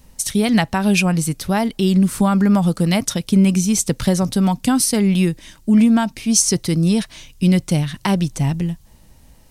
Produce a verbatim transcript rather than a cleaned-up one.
Triel n'a pas rejoint les étoiles et il nous faut humblement reconnaître qu'il n'existe présentement qu'un seul lieu où l'humain puisse se tenir, une terre habitable.